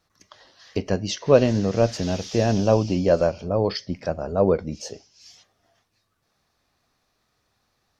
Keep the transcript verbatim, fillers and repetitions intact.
Eta diskoaren lorratzen artean lau deiadar, lau ostikada, lau erditze.